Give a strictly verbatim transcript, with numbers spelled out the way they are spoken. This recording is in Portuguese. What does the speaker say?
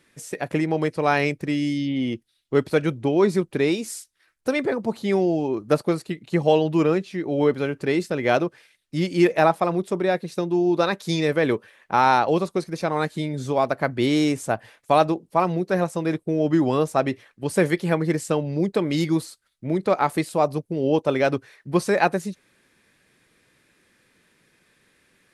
aquele momento lá entre o episódio dois e o três. Também pega um pouquinho das coisas que, que rolam durante o episódio três, tá ligado? E, e ela fala muito sobre a questão do, do Anakin, né, velho? Ah, outras coisas que deixaram o Anakin zoado da cabeça. Fala, do, fala muito da relação dele com o Obi-Wan, sabe? Você vê que realmente eles são muito amigos, muito afeiçoados um com o outro, tá ligado? Você até se